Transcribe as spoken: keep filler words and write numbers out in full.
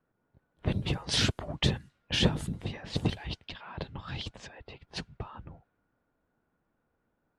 Wenn wir uns sputen, schaffen wir es vielleicht gerade noch rechtzeitig zum Bahnhof.